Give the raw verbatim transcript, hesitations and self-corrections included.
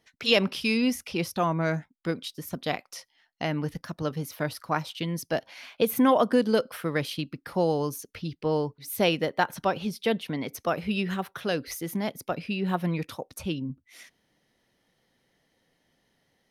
P M Qs, Keir Starmer broached the subject um, with a couple of his first questions, but it's not a good look for Rishi because people say that that's about his judgment. It's about who you have close, isn't it? It's about who you have on your top team.